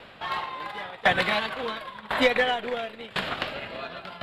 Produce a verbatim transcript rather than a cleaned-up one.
Macam negara aku tiada lah dua hari ni.